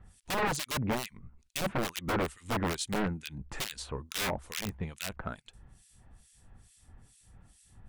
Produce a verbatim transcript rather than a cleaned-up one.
It was a good game, infinitely better for vigorous men than tennis or golf or anything of that kind.